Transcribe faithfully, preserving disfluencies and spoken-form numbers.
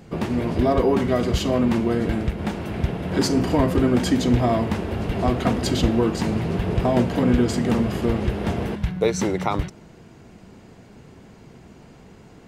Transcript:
You know, a lot of older guys are showing them the way, and it's important for them to teach them how, how competition works and how important it is to get on the field. Basically, the competition